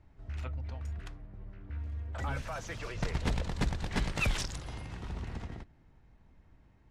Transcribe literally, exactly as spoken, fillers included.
Pas content. Alpha sécurisé.